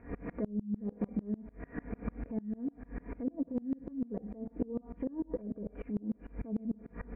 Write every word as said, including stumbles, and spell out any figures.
saying that at night camera, and then the camera kind of like does walk just at that tree, and then